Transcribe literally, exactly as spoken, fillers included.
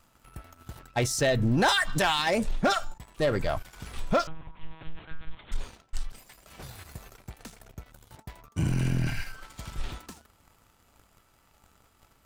I said not die! Huh! There we go. Huh!